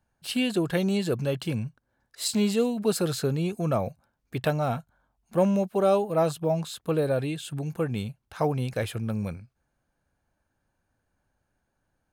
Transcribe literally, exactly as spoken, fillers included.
थि जौथाइनि जोबनायथिं, स्निजौ बोसोरसोनि उनाव बिथाङा ब्रह्मपुरआव राजबंश फोलेरारि सुबुंफोरनि थावनि गायसनदोंमोन।